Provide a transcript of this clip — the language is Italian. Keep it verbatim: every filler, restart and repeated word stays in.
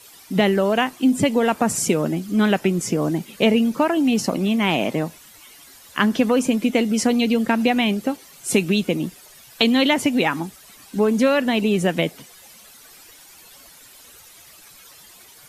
Da allora inseguo la passione, non la pensione, e rincorro i miei sogni in aereo. Anche voi sentite il bisogno di un cambiamento? Seguitemi. E noi la seguiamo. Buongiorno Elisabeth.